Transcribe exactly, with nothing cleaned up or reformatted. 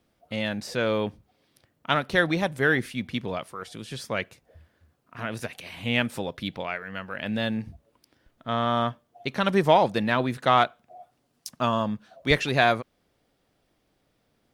And so I don't care. We had very few people at first. It was just like, it was like a handful of people, I remember. And then uh, it kind of evolved. And now we've got, um, we actually have